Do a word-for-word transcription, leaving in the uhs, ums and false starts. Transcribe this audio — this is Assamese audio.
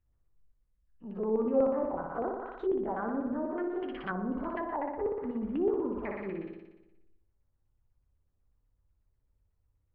দৌৰি অহাৰ পাছত সি গান নোহোৱাকৈ ঘামি থকা তাইটো নিজেই শুই থাকিল।